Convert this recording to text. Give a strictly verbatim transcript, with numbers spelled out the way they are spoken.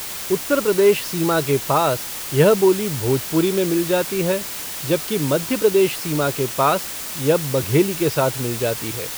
उत्तर प्रदेश सीमा के पास यह बोली भोजपुरी में मिल जाती है, जबकि मध्य प्रदेश सीमा के पास यह बघेली के साथ मिल जाती है।